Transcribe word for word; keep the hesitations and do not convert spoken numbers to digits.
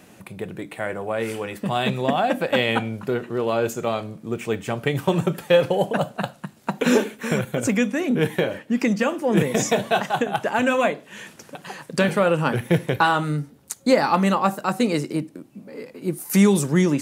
can get a bit carried away when he's playing live and realise that I'm literally jumping on the pedal. That's a good thing. Yeah. You can jump on this. Oh, no, wait. Don't try it at home. Um, yeah, I mean, I, th I think it, it, it feels really